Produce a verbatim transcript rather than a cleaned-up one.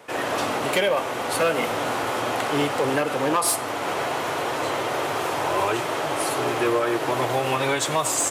いければさらにいい一本になると思います。はい、それでは横の方もお願いします。